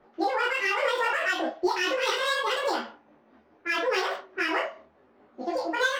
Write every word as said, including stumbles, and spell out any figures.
ये जो work are one minus work are to ये आर टू है ना, यहाँ से दिया are to minus are one, ये तो ऊपर जाएगा